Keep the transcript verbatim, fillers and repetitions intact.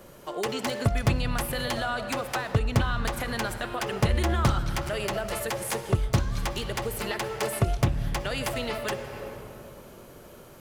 All these niggas be ringing my cellular. You a five, but you know I'm a ten and I step up them dead enough. Know you love it, sucky sucky. Eat the pussy like a pussy. Know you feeling for the